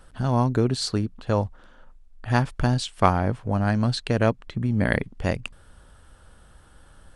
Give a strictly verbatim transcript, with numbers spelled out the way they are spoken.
how I'll go to sleep till half past five, when I must get up to be married, Peg."